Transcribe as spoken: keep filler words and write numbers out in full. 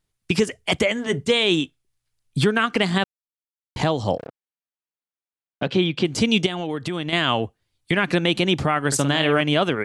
Because at the end of the day, you're not going to have a hellhole. Okay, you continue down what we're doing now, you're not going to make any progress on that or any other